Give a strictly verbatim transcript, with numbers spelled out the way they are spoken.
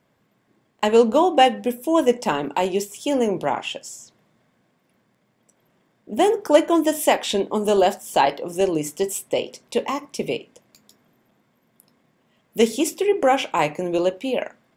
I will go back before the time I used healing brushes. Then click on the section on the left side of the listed state to activate. The history brush icon will appear.